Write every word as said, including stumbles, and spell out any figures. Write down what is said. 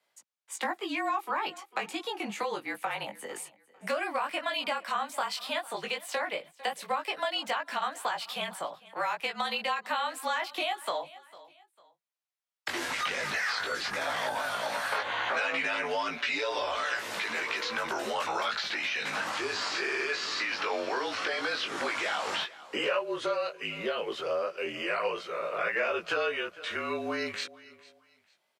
Start the year off right by taking control of your finances. Go to rocketmoney.com slash cancel to get started. That's rocketmoney.com slash cancel. rocketmoney.com slash cancel. And starts now. ninety-nine point one P L R, Connecticut's number one rock station. This, this is the world-famous Wig Out. Yowza, yowza, yowza. I gotta tell you, two weeks...